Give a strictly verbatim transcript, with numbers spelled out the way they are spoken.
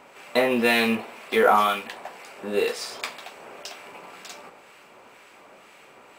and then you're on this.